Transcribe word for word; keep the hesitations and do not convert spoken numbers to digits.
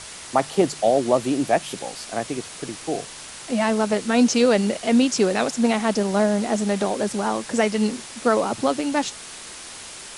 my kids all love eating vegetables, and I think it's pretty cool. Yeah, I love it. Mine too, and, and me too. And that was something I had to learn as an adult as well, because I didn't grow up loving vegetables.